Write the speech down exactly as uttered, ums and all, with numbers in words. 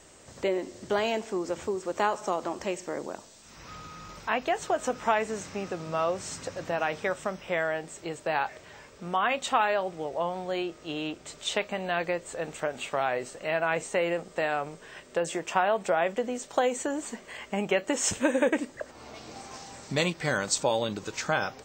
then bland foods or foods without salt don't taste very well. I guess what surprises me the most that I hear from parents is that my child will only eat chicken nuggets and French fries. And I say to them, does your child drive to these places and get this food? Many parents fall into the trap